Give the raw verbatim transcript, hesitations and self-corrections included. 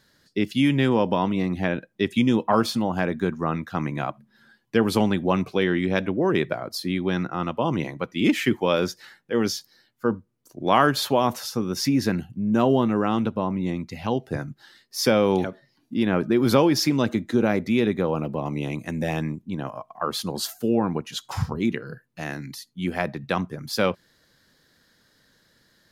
if you knew Aubameyang had, if you knew Arsenal had a good run coming up, there was only one player you had to worry about. So you win on Aubameyang. But the issue was there was, for large swaths of the season, no one around Aubameyang to help him. So, yep. you know, it was always seemed like a good idea to go on Aubameyang, and then, you know, Arsenal's form would just crater and you had to dump him. So